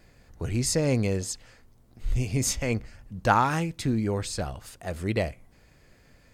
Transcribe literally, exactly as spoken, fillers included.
What he's saying is, he's saying, die to yourself every day.